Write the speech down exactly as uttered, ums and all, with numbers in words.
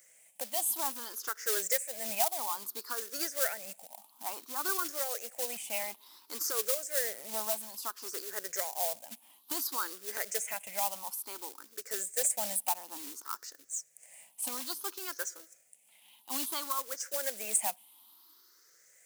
But this resonance structure was different than the other ones because these were unequal, right? The other ones were all equally shared, and so those were the resonance structures that you had to draw all of them. This one, you just have to draw the most stable one because this one is better than these options. So we're just looking at this one. And we say, well, which one of these have